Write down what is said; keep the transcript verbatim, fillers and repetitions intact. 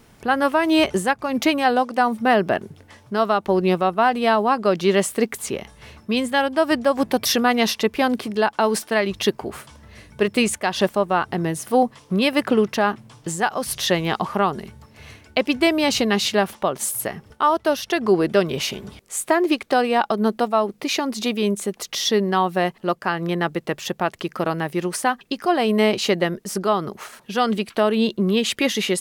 Planowanie zakończenia lockdown w Melbourne. Nowa południowa Walia łagodzi restrykcje. Międzynarodowy dowód otrzymania szczepionki dla Australijczyków. Brytyjska szefowa M S W nie wyklucza zaostrzenia ochrony. Epidemia się nasila w Polsce. A oto szczegóły doniesień. Stan Victoria odnotował tysiąc dziewięćset trzy nowe lokalnie nabyte przypadki koronawirusa i kolejne siedem zgonów. Rząd Wiktorii nie śpieszy się z